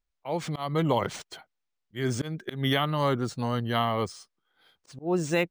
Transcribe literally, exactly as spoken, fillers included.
Aufnahme läuft. Wir sind im Januar des neuen Jahres. zwei sechs